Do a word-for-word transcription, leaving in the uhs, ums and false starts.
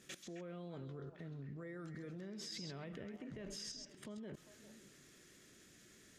foil and and rare goodness. You know, I, I think that's fun. That